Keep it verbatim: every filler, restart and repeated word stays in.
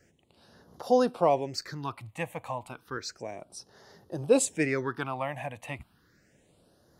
Pulley problems can look difficult at first glance. In this video, we're going to learn how to take